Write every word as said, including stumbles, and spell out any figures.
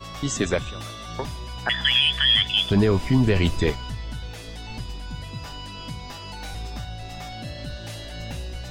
Si ces affirmations ne tenaient aucune vérité.